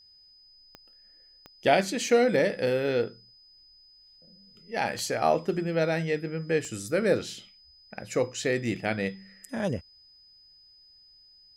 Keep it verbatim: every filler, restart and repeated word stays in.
Gerçi şöyle, eee ya işte altı bini veren yedi bin beş yüzü de verir. Yani çok şey değil. Hani Yani.